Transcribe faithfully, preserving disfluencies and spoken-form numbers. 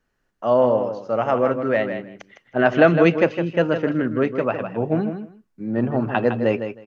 اه الصراحة برضو يعني، انا افلام بويكا في كذا فيلم البويكا بحبهم، منهم حاجات زي